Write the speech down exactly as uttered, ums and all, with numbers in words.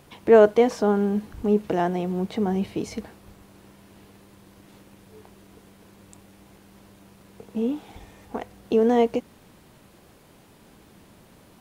Pero otras son muy planas y mucho más difíciles. Y bueno, y una vez que